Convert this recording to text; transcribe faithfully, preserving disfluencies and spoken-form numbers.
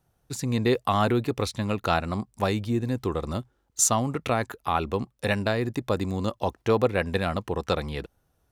സിങ്ങിന്റെ ആരോഗ്യ പ്രശ്നങ്ങൾ കാരണം വൈകിയതിനെ തുടർന്ന് സൗണ്ട് ട്രാക്ക് ആൽബം രണ്ടായിരത്തി പതിമൂന്ന് ഒക്ടോബർ രണ്ടിനാണ് പുറത്തിറങ്ങിയത്.